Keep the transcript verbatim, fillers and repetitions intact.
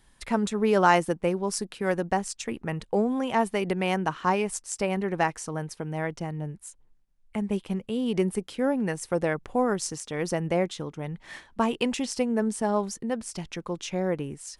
come to realize that they will secure the best treatment only as they demand the highest standard of excellence from their attendants. And they can aid in securing this for their poorer sisters and their children by interesting themselves in obstetrical charities.